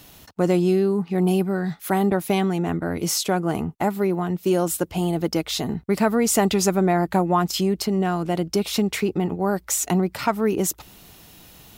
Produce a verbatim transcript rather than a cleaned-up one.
Whether you, your neighbor, friend, or family member is struggling, everyone feels the pain of addiction. Recovery Centers of America wants you to know that addiction treatment works and recovery is